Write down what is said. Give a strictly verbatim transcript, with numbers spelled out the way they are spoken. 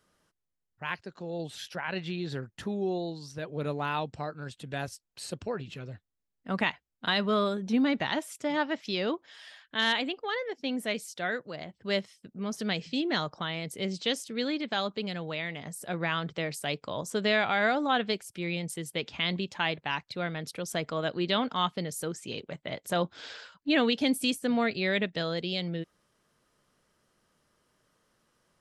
practical strategies or tools that would allow partners to best support each other? Okay. I will do my best to have a few. Uh, I think one of the things I start with, with most of my female clients is just really developing an awareness around their cycle. So there are a lot of experiences that can be tied back to our menstrual cycle that we don't often associate with it. So, you know, we can see some more irritability and mood